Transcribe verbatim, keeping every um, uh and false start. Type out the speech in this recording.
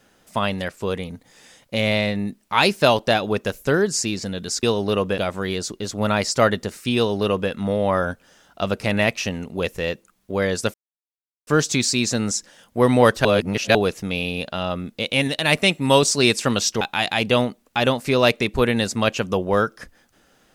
find their footing. And I felt that with the third season of Discovery, a little bit discovery is is when I started to feel a little bit more of a connection with it, whereas the first two seasons were more to with me, um, and and I think mostly it's from a story. I, I don't I don't feel like they put in as much of the work